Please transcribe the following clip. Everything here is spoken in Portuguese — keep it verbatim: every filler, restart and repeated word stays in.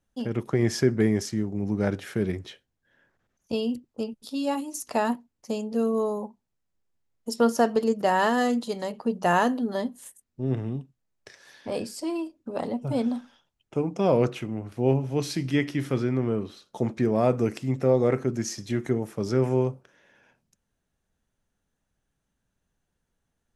Sim, Quero conhecer bem, assim, um lugar diferente. sim, tem que arriscar, tendo responsabilidade, né? Cuidado, né? Uhum. É isso aí, vale a pena. Então tá ótimo. Vou, vou seguir aqui fazendo meus compilado aqui. Então agora que eu decidi o que eu vou fazer, eu vou